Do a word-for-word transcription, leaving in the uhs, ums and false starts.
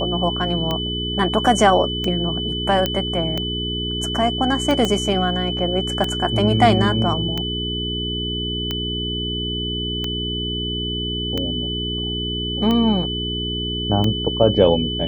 この他にもなんとかじゃおっていうのがいっぱい売ってて、使いこなせる自信はないけどいつか使ってみたいなとは思う。そうなんだ。うん。なんとかじゃおみたい